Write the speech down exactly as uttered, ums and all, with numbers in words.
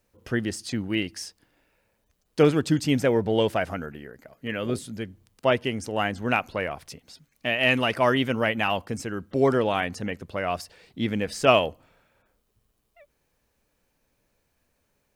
previous two weeks, those were two teams that were below five hundred a year ago. You know, those the Vikings, the Lions were not playoff teams, and, and like are even right now considered borderline to make the playoffs, even if so.